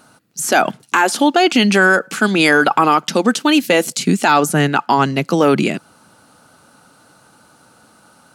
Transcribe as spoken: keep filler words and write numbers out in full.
So, As Told by Ginger premiered on October twenty-fifth, two thousand on Nickelodeon.